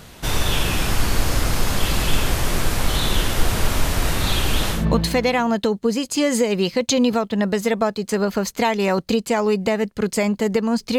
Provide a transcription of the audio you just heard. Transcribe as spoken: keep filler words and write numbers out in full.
От федералната опозиция заявиха, че нивото на безработица в Австралия от три цяло и девет процента демонстрира